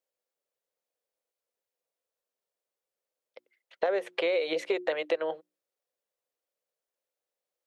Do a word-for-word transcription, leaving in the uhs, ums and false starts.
¿Sabes qué? Y es que también tenemos